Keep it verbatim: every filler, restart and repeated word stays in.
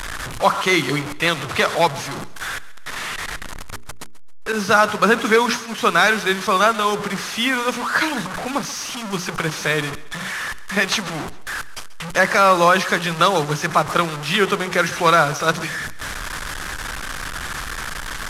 Ok, eu entendo, porque é óbvio. Exato, mas aí tu vê os funcionários dele falando, ah não, eu prefiro. Eu falo, cara, como assim você prefere? É tipo, é aquela lógica de não, eu vou ser patrão um dia, eu também quero explorar, sabe?